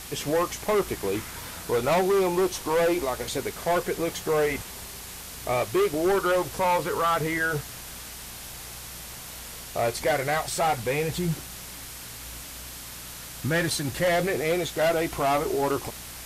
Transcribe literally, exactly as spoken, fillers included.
This works perfectly. Well, no room looks great. Like I said, the carpet looks great. Uh, big wardrobe closet right here. Uh, it's got an outside vanity, medicine cabinet, and it's got a private water closet.